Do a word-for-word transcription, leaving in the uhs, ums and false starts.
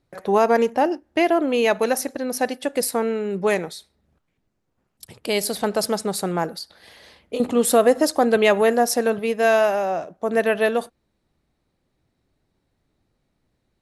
actuaban y tal, pero mi abuela siempre nos ha dicho que son buenos, que esos fantasmas no son malos. Incluso a veces cuando a mi abuela se le olvida poner el reloj,